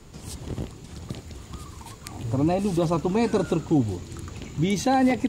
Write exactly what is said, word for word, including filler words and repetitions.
Karena ini udah satu meter terkubur. Bisanya kita